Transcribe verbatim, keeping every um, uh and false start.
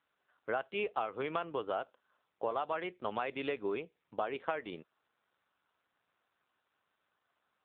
ৰাতি আঢ়ৈমান বজাত কলাবাৰীত নমাই দিলেগৈ বাৰিষাৰ দিন।